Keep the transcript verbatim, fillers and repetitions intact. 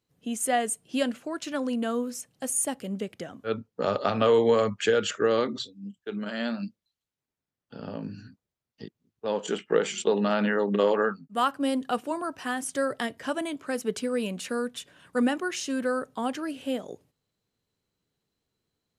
He says he unfortunately knows a second victim. Uh, I know uh, Chad Scruggs, and good man, and um, he lost his precious little nine-year-old daughter. Bachman, a former pastor at Covenant Presbyterian Church, remembers shooter Audrey Hale.